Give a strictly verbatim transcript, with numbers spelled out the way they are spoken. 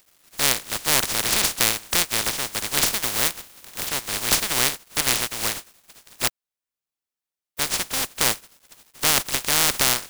Eh, la forza resistente che alla somma di questi due, la somma di questi due diviso due. Innanzitutto va applicata